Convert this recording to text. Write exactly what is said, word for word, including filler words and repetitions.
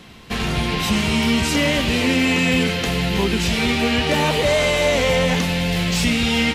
이제는 모두 힘을 다해